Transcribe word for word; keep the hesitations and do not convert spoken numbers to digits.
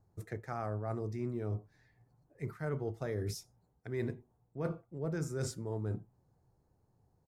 Kaká or Ronaldinho, incredible players. I mean, what what is this moment